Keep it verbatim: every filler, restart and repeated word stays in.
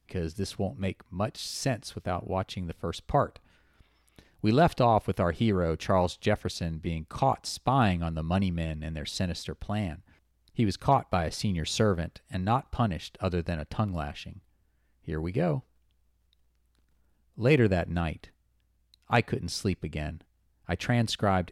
because this won't make much sense without watching the first part. We left off with our hero, Charles Jefferson, being caught spying on the money men and their sinister plan. He was caught by a senior servant and not punished other than a tongue lashing. Here we go. Later that night, I couldn't sleep again. I transcribed